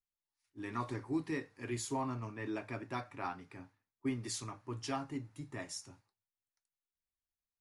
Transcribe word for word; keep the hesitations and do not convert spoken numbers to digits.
Le note acute risuonano nella cavità cranica, quindi sono appoggiate di testa.